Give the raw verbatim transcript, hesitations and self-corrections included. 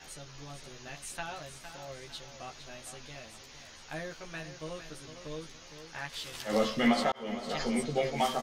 So I'm going to the next tile and forge and bot knights again. I recommend both because both action. Eu gosto de comer macarrão, eu sou muito bom com macarrão.